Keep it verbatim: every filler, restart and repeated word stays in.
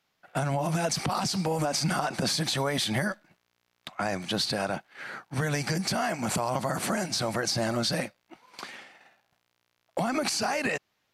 And while that's possible, that's not the situation here. I've just had a really good time with all of our friends over at San Jose. Well, I'm excited.